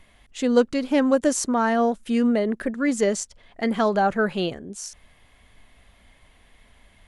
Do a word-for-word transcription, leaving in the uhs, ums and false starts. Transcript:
She looked at him with a smile few men could resist and held out her hands.